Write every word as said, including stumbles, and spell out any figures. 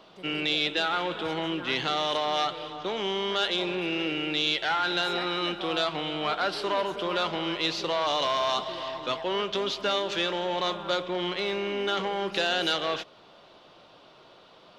إني دعوتهم جهارا ثم إني أعلنت لهم وأسررت لهم إسرارا فقلت استغفروا ربكم إنه كان غفارا